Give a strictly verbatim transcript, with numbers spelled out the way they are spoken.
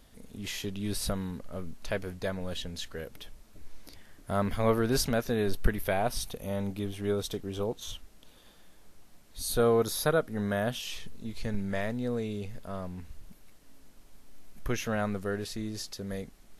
you should use some uh, type of demolition script. Um, however, this method is pretty fast and gives realistic results. So to set up your mesh, you can manually um, push around the vertices to make